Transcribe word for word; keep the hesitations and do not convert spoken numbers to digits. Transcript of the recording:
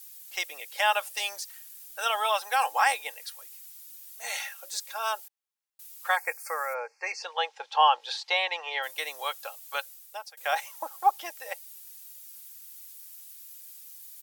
keeping account of things. And then I realized I'm going away again next week. Man, I just can't crack it for a decent length of time, just standing here and getting work done. But that's okay. We'll get there.